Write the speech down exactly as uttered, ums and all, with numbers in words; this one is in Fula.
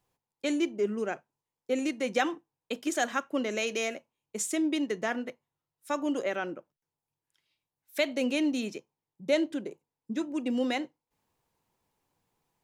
ƴellidde lural ƴellidde jam e kisal hakkunde leyɗele e sembinde darnde fagundu e rando fedde ngendiije dentude njuɓɓudi mumen